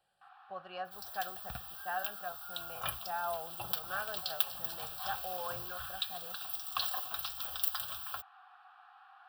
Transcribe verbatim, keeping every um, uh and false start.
podrías buscar un certificado en traducción médica o un diplomado en traducción médica o en otras áreas